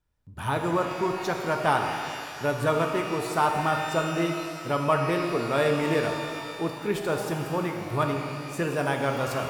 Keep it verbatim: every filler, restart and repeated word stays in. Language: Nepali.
भागवतको चक्रताल र जगतेको साथमा चन्दे र मड्डेलको लय मिलेर उत्कृष्ट सिम्फोनिक ध्वनि सिर्जना गर्दछ।